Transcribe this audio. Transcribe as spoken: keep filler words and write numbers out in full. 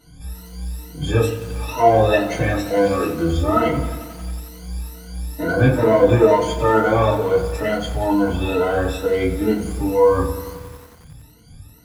just how that transformer is designed. And I think what I'll do, I'll start out with transformers that are, say, good for